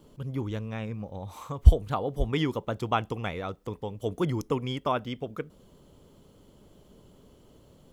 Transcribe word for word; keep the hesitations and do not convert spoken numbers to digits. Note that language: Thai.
มันอยู่ยังไงหมอ ผมถามว่าผมไม่อยู่กับปัจจุบันตรงไหนเอาตรงๆผมก็อยู่ตรงนี้ตอนนี้ผมก็